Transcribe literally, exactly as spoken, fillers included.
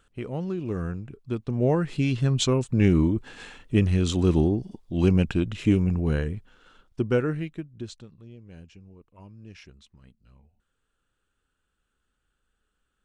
He only learned that the more he himself knew in his little, limited human way, the better he could distantly imagine what omniscience might know.